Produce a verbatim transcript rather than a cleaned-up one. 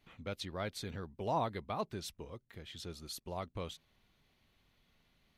Betsy writes in her blog about this book, she says this blog post